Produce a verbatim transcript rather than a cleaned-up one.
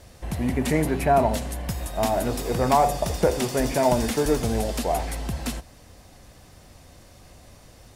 So you can change the channel, uh, and if, if they're not set to the same channel on your triggers, then they won't flash.